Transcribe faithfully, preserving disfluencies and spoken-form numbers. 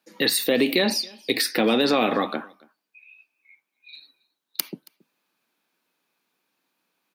esfèriques excavades a la roca.